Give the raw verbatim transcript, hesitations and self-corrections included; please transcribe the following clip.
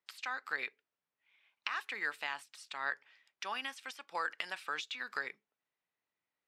Start group. After your fast start, join us for support in the first year group.